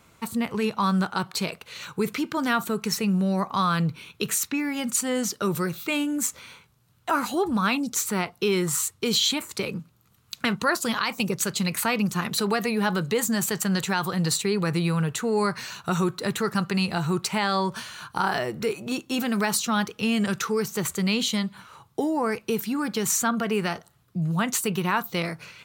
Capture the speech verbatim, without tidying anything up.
definitely on the uptick, with people now focusing more on experiences over things. Our whole mindset is is shifting. And personally, I think it's such an exciting time. So whether you have a business that's in the travel industry, whether you own a tour, a, ho- a tour company, a hotel, uh, even a restaurant in a tourist destination, or if you are just somebody that wants to get out there,